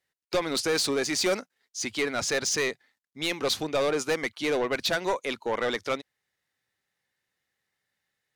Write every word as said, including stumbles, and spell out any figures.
Tomen ustedes su decisión. Si quieren hacerse miembros fundadores de Me Quiero Volver Chango, el correo electrónico